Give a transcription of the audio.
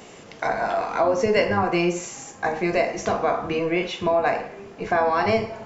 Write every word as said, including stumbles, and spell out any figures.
uh I would say that nowadays I feel that it's not about being rich more like if I want it